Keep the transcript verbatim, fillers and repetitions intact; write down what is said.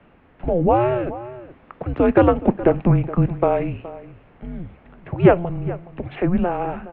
ผมว่าคุณจอยกำลังกดดันตัวเองเกินไปทุกอย่างมันต้องใช้เวลา